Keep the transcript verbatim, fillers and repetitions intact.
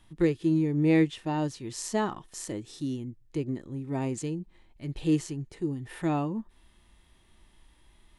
"Breaking your marriage vows yourself," said he, indignantly rising and pacing to and fro.